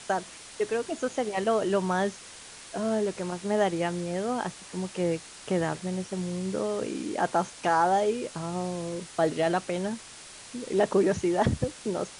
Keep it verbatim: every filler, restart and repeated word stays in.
Total. Yo creo que eso sería lo, lo más, ah, lo que más me daría miedo, así como que quedarme en ese mundo y atascada y ah, valdría la pena. La curiosidad, no sé.